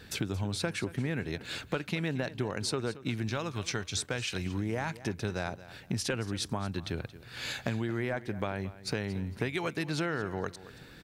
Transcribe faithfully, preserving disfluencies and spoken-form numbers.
through the homosexual community. But it came in that door. And so the evangelical church especially reacted to that instead of responded to it. And we reacted by saying, they get what they deserve, or it's